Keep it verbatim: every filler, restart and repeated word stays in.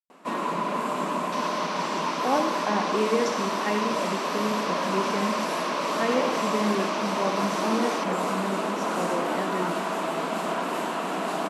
All are areas with highly educated populations, higher accident rates involving seniors and communities for the elderly.